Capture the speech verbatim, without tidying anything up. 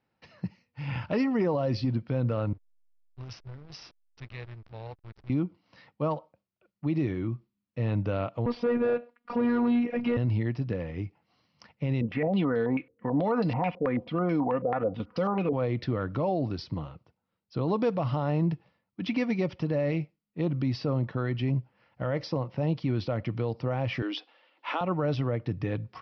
I didn't realize you depend on listeners to get involved with you. Well, we do. And uh, I want to say that clearly again here today. And in January, we're more than halfway through. We're about a third of the way to our goal this month. So a little bit behind. Would you give a gift today? It'd be so encouraging. Our excellent thank you is Doctor Bill Thrasher's How to Resurrect a Dead